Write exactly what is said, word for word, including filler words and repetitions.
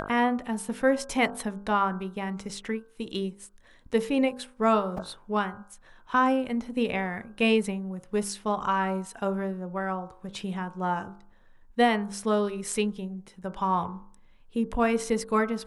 And as the first tints of dawn began to streak the east, the phoenix rose once, high into the air, gazing with wistful eyes over the world which he had loved. Then, slowly sinking to the palm, he poised his gorgeous